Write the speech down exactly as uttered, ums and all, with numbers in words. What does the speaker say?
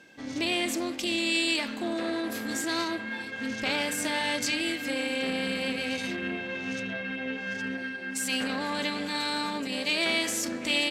Mesmo que a confusão me impeça de ver, Senhor, eu não mereço ter